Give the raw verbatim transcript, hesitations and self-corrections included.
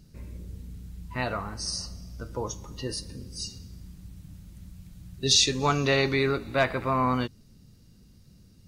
had on us, the forced participants. This should one day be looked back upon as